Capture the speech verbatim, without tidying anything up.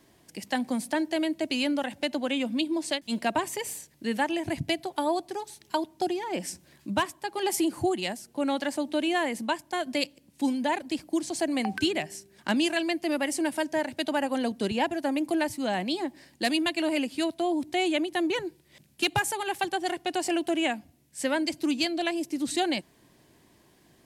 que están constantemente pidiendo respeto por ellos mismos, ser incapaces de darles respeto a otras autoridades. Basta con las injurias con otras autoridades, basta de fundar discursos en mentiras. A mí realmente me parece una falta de respeto para con la autoridad, pero también con la ciudadanía, la misma que los eligió todos ustedes y a mí también. ¿Qué pasa con las faltas de respeto hacia la autoridad? Se van destruyendo las instituciones.